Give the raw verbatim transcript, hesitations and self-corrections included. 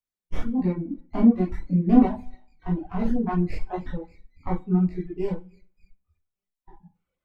Frieden endet in Minsk, eine Eisenbahnstrecke aus Montevideo.